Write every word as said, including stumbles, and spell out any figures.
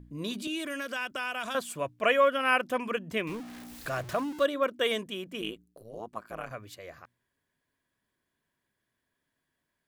निजी ऋणदातारः स्वप्रयोजनार्थं वृद्धिं कथं परिवर्तयन्ति इति कोपकरः विषयः।